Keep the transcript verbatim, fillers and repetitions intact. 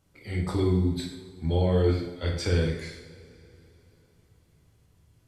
includes Mars attacks.